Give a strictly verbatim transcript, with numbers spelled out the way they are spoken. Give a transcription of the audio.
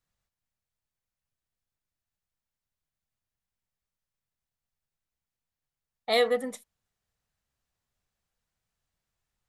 ايوه بجد انت.